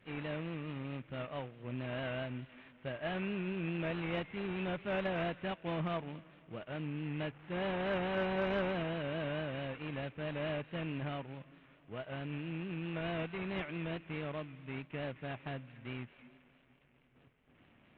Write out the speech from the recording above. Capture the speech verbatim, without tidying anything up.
سائلا فأغنى فأما اليتيم فلا تقهر وأما السائل فلا تنهر وأما بنعمة ربك فحدث.